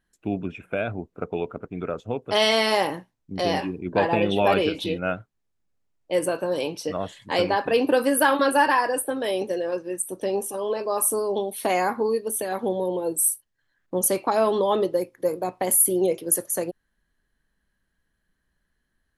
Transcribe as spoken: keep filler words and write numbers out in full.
tubos de ferro para colocar para pendurar as roupas? É, é, Entendi. Igual tem arara em de loja, assim, parede. né? Exatamente. Nossa, isso é Aí dá pra muito. improvisar umas araras também, entendeu? Às vezes tu tem só um negócio, um ferro, e você arruma umas. Não sei qual é o nome da, da, da pecinha que você consegue